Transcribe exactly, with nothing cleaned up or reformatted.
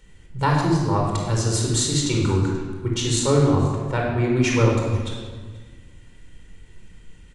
That is loved as a subsisting good, which is so loved that we wish well to it.